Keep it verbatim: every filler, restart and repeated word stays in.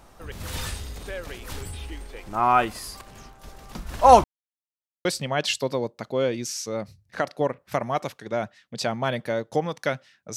Найс. О! Снимать что-то вот такое из э, хардкор форматов, когда у тебя маленькая комнатка